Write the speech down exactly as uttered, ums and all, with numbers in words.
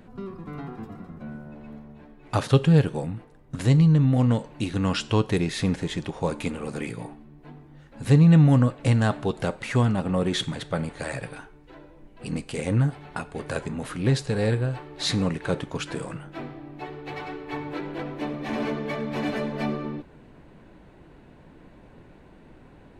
Αυτό το έργο δεν είναι μόνο η γνωστότερη σύνθεση του Χοακίν Ροδρίγο. Δεν είναι μόνο ένα από τα πιο αναγνωρίσιμα ισπανικά έργα. Είναι και ένα από τα δημοφιλέστερα έργα συνολικά του εικοστού αιώνα.